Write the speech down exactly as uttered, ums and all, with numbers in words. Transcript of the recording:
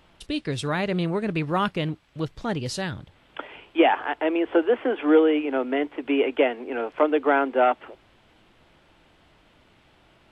speakers, right? I mean, we're going to be rocking with plenty of sound. Yeah, I mean, so this is really, you know, meant to be, again, you know, from the ground up,